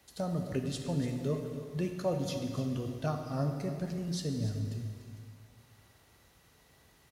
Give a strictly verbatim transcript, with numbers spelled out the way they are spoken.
stanno predisponendo dei codici di condotta anche per gli insegnanti.